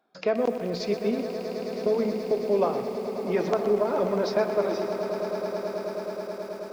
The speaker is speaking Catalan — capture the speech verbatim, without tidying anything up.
L'esquema al principi fou impopular i es va trobar amb una certa resistència.